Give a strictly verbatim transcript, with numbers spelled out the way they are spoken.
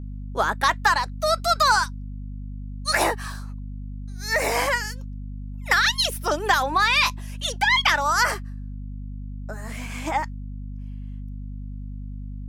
わかったらとっとと。何すんだお前、痛いだろ。